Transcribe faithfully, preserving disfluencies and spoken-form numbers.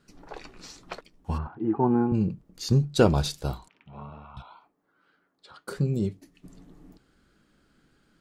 와, 이거는 진짜 맛있다. 와, 자, 큰 입.